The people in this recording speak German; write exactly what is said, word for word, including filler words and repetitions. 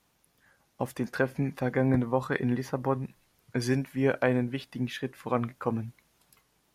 Auf den Treffen vergangene Woche in Lissabon sind wir einen wichtigen Schritt vorangekommen.